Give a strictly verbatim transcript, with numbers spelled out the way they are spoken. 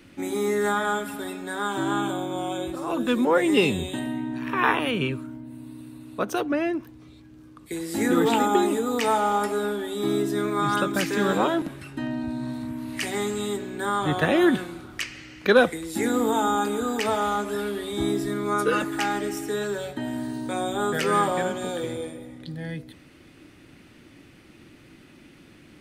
Oh, good morning. Hi. What's up, man? You were sleeping? You slept past your alarm? You tired? Get up. What's up? Get up. Good night.